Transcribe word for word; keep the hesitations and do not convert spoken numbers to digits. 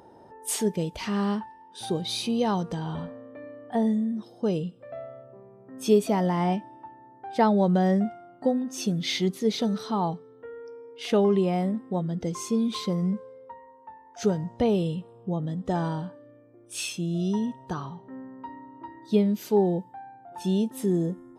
赐给他所需要的恩惠。接下来，让我们恭请十字圣号，收敛我们的心神，准备我们的祈祷。因父及子